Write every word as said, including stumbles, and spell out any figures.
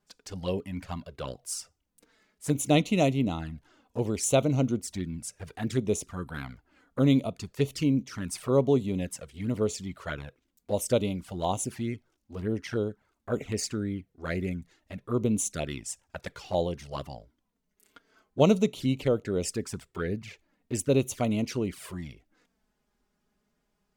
to low-income adults. Since nineteen ninety-nine, over seven hundred students have entered this program, earning up to fifteen transferable units of university credit while studying philosophy, literature, art history, writing, and urban studies at the college level. One of the key characteristics of Bridge is that it's financially free.